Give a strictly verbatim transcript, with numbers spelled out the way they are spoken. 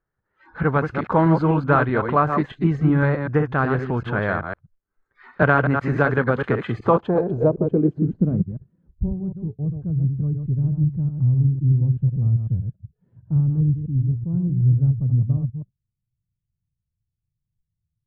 Hrvatski konzul Dario Klasić iznio je detalje slučaja. Radnici Zagrebačke čistoće započeli su štrajk. Povod su otkazi trojici radnika, ali i loše plaće. A američki izaslanik za zapadni Balkan